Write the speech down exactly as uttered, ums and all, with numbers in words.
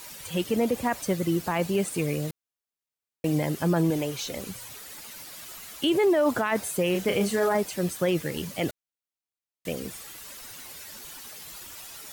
taken into captivity by the Assyrians, them among the nations. Even though God saved the Israelites from slavery and things,